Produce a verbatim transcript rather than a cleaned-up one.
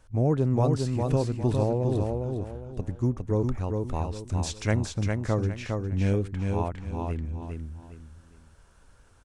More than More once than he once thought it was all over, over, but the good rope held fast and strength and courage nerved heart and limb.